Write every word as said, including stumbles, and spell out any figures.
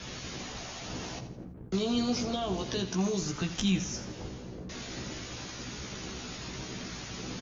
Мне не нужна вот эта музыка, Кис.